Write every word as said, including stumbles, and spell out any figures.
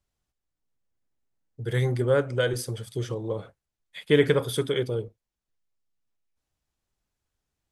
بريكنج باد، لا لسه ما شفتوش والله. احكي لي كده قصته ايه طيب.